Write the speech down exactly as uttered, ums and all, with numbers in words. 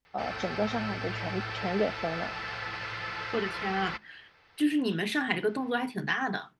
呃，整个上海就全全给封了。我的天啊，就是你们上海这个动作还挺大的。